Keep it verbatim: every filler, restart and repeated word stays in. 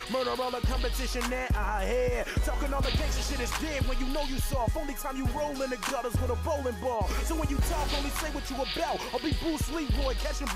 Murder all the competition that I had. Talking all the gangsta shit is dead when you know you soft. Only time you roll in the gutters with a bowling ball. So when you talk, only say what you about. I'll be Bruce Leroy catching